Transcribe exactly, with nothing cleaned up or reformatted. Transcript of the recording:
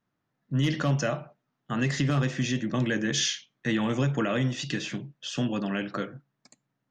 Neil Kanta, un écrivain réfugié du Bangladesh, ayant œuvré pour la réunification, sombre dans l'alcool.